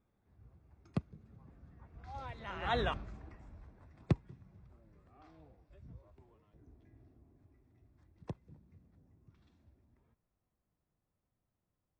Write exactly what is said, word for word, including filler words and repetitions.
¡Hala!